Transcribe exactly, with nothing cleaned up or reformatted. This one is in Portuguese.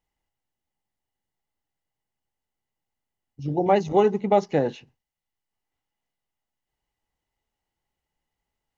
Jogou mais vôlei do que basquete.